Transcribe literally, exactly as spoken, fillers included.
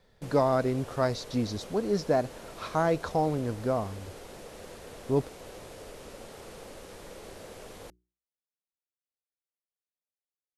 God in Christ Jesus. What is that high calling of God? Well,